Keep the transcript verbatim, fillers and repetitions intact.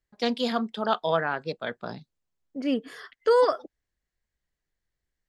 हैं कि हम थोड़ा और आगे बढ़ पाएँ। जी, तो